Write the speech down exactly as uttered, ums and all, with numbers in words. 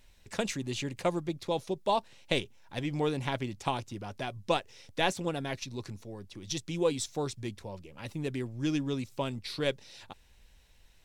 the country this year to cover Big twelve football, hey, I'd be more than happy to talk to you about that. But that's the one I'm actually looking forward to. It's just B Y U's first Big twelve game. I think that'd be a really, really fun trip.